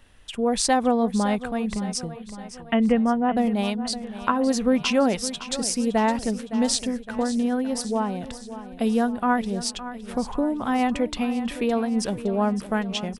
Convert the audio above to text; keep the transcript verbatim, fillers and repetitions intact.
were several of my acquaintances, and among other names, I was rejoiced to see that of Mister Cornelius Wyatt, a young artist for whom I entertained feelings of warm friendship.